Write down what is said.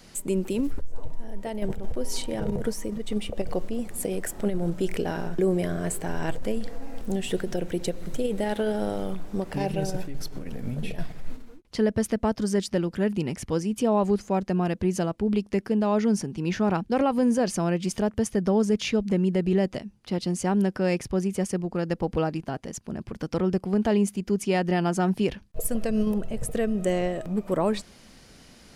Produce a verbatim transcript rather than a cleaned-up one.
din timp. Da, ne-am propus și am vrut să-i ducem și pe copii, să-i expunem un pic la lumea asta a artei. Nu știu cât ori priceput ei, dar măcar... Să fie expunerile mici. Da. Cele peste patruzeci de lucrări din expoziție au avut foarte mare priză la public de când au ajuns în Timișoara. Doar la vânzări s-au înregistrat peste douăzeci și opt de mii de bilete, ceea ce înseamnă că expoziția se bucură de popularitate, spune purtătorul de cuvânt al instituției Adriana Zamfir. Suntem extrem de bucuroși.